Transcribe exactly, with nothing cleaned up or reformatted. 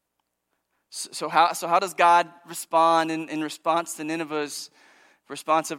So how, so how does God respond in, in response to Nineveh's response of